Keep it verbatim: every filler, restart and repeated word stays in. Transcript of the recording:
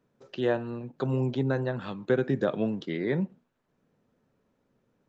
sekian kemungkinan yang hampir tidak mungkin